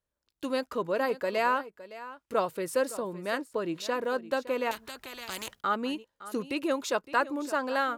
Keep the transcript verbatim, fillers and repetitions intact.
तुवें खबर आयकल्या? प्रोफेसर सौम्यान परिक्षा रद्द केल्या आनी आमी सुटी घेवंक शकतात म्हूण सांगलां!